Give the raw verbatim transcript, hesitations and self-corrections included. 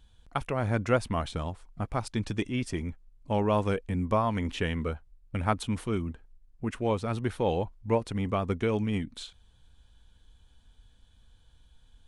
After I had dressed myself, I passed into the eating, or rather embalming chamber, and had some food, which was, as before, brought to me by the girl mutes.